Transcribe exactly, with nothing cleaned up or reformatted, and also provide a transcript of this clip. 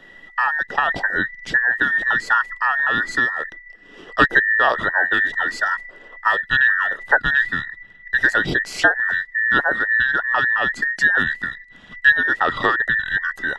On the contrary, to revenge myself on my assailant, I could never avenge myself on anyone for anything, because I should certainly never have needed my might to do anything, even if I heard any